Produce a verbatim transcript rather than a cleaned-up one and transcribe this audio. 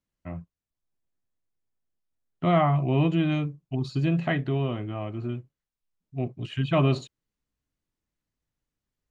啊，对啊，我都觉得我时间太多了，你知道吗？就是我我学校的